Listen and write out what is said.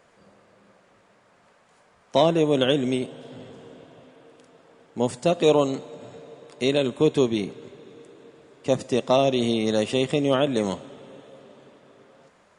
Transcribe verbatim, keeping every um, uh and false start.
طالب العلم مفتقر إلى الكتب كافتقاره إلى شيخ يعلمه،